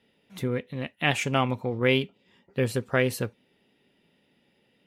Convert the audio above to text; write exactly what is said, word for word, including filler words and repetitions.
to an astronomical rate. There's the price of